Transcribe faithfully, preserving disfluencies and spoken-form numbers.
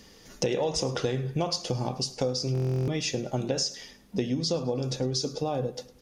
They also claim not to harvest personal information unless the user voluntarily supplied it.